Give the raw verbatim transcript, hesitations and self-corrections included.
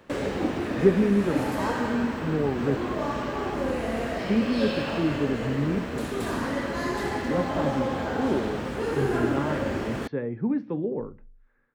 Give me neither poverty nor riches. Feed me with the food that is needful for me, lest I be full and deny and say, Who is the Lord?